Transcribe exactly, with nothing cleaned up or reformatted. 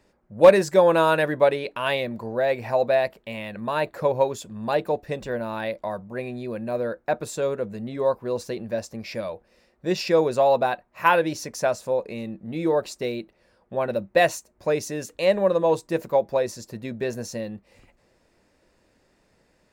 What is going on, everybody? I am Greg Helbeck, and my co-host Michael Pinter and I are bringing you another episode of the New York Real Estate Investing Show. This show is all about how to be successful in New York State, one of the best places and one of the most difficult places to do business in.